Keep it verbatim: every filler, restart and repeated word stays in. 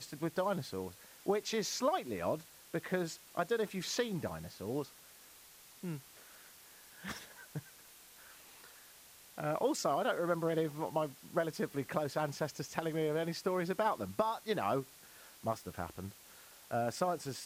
with dinosaurs, which is slightly odd because I don't know if you've seen dinosaurs. Hmm. uh, also, I don't remember any of my relatively close ancestors telling me of any stories about them, but, you know, must have happened. Uh, science has